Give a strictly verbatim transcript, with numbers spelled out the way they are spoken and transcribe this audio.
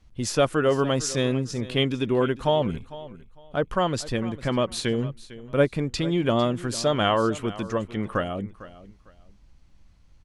He suffered over my sins and came to the door to call me. I promised him to come up soon, but I continued on for some hours with the drunken crowd.